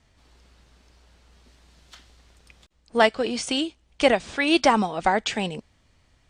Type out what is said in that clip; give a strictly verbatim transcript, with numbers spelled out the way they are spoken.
Like what you see? Get a free demo of our training.